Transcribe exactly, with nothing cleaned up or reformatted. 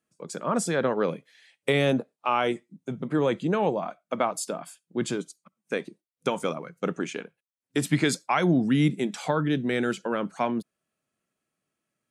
books. And honestly, I don't really. And I, but people are like, you know a lot about stuff, which is, thank you. Don't feel that way, but appreciate it. It's because I will read in targeted manners around problems